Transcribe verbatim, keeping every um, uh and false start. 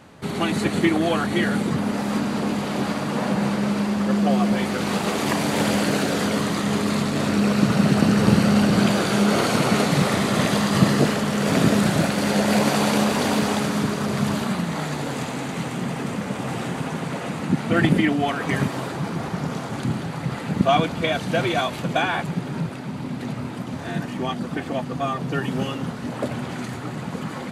twenty-six feet of water here. We're pulling up anchor. thirty feet of water here. So I would cast Debbie out the back, and if she wants to fish off the bottom, thirty-one.